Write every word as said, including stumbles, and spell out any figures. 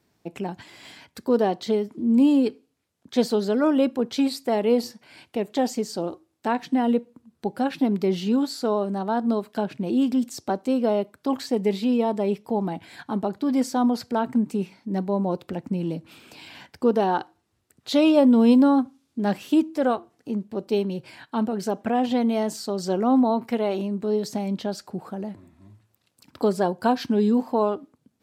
rekla. Tako da, če, ni, če so zelo lepo čiste, res, ker včasih so takšne ali po kakšnem dežju so navadno v kakšne iglic, pa tega je, toliko se drži, ja, da jih komaj. Ampak tudi samo splakniti ne bomo odplaknili. Tako da, če je nujno, na hitro in potem jih, ampak za praženje so zelo mokre in bojo se en čas kuhale. Tako za v kakšno juho